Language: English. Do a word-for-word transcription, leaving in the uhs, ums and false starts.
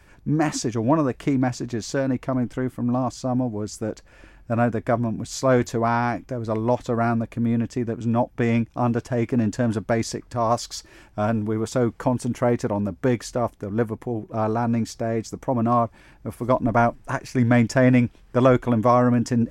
message, or one of the key messages certainly coming through from last summer, was that I know the government was slow to act. There was a lot around the community that was not being undertaken in terms of basic tasks, and we were so concentrated on the big stuff, the Liverpool uh, landing stage, the promenade, we've forgotten about actually maintaining the local environment in,